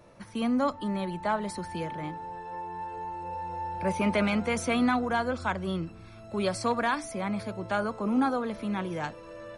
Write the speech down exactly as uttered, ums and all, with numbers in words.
haciendo inevitable su cierre. Recientemente se ha inaugurado el jardín, cuyas obras se han ejecutado con una doble finalidad: